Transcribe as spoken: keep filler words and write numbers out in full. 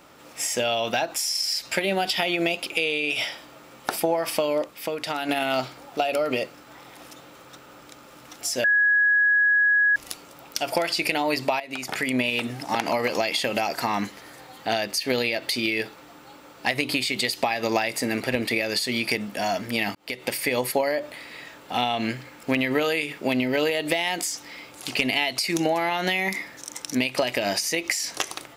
So that's pretty much how you make a four pho photon uh, light orbit. So, of course, you can always buy these pre-made on orbit light show dot com. Uh, it's really up to you. I think you should just buy the lights and then put them together so you could, um, you know, get the feel for it. Um, when you're really, when you're really advanced, you can add two more on there, make like a six.